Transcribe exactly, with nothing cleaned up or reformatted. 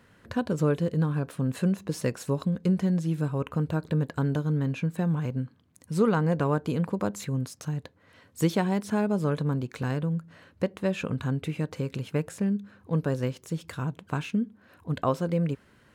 Er sollte innerhalb von fünf bis sechs Wochen intensive Hautkontakte mit anderen Menschen vermeiden. So lange dauert die Inkubationszeit. Sicherheitshalber sollte man die Kleidung, Bettwäsche und Handtücher täglich wechseln und bei sechzig Grad waschen und außerdem die